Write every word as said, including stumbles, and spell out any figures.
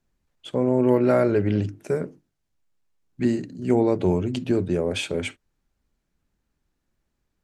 Sonra o rollerle birlikte bir yola doğru gidiyordu yavaş yavaş.